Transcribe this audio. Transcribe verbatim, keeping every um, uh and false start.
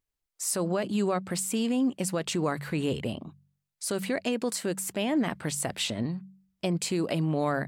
So what you are perceiving is what you are creating. So if you're able to expand that perception into a more